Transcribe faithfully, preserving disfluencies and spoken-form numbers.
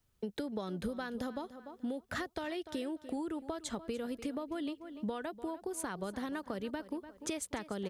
କିନ୍ତୁ ବନ୍ଧୁ ବାନ୍ଧବ ମୁଖା ତଳେ କେଉଁ କୁରୂପ ଛପି ରହିଥିବ ବୋଲି ବଡ଼ ପୁଅକୁ ସାବଧାନ କରିବାକୁ ଚେଷ୍ଟା କଲେ।